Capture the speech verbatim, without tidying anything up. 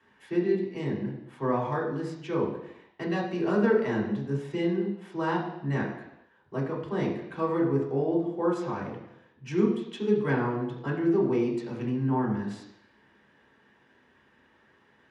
fitted in for a heartless joke, and at the other end the thin, flat neck, like a plank covered with old horsehide, drooped to the ground under the weight of an enormous